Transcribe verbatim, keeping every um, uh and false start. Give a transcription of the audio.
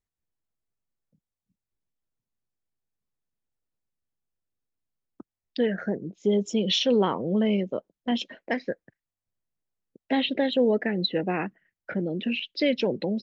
对，很接近，是狼类的，但是但是但是但是我感觉吧，可能就是这种东